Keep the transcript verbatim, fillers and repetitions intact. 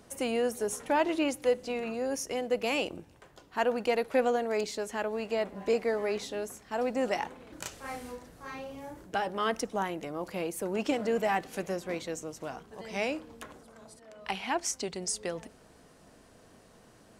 To use the strategies that you use in the game. How do we get equivalent ratios? How do we get bigger ratios? How do we do that? By multiplying them. By multiplying them, okay. So we can do that for those ratios as well, okay? I help students build